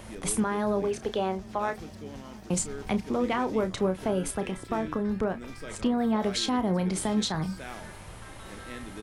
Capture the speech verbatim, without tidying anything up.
The smile always began far and flowed outward to her face like a sparkling brook, stealing out of shadow into sunshine.